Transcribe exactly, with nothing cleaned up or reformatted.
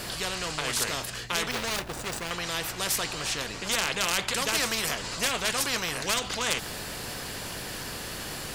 You gotta know more stuff. You'll be more like a Fifth Army knife, less like a machete. Yeah, no, I Don't be a meathead. No, that's... Don't be a meathead. Well played.